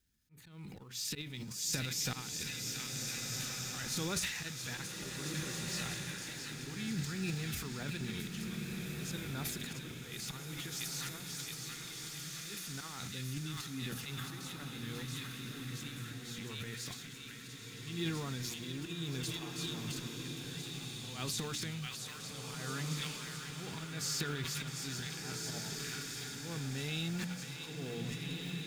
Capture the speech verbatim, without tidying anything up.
income or savings set aside. All right, so let's head back over to the business side. What are you bringing in for revenue each month? Is it enough to cover the baseline we just discussed? If not, then you need to either increase revenue or reduce your baseline. You need to run as lean as possible. No outsourcing, no hiring, no unnecessary expenses at all. Your main goal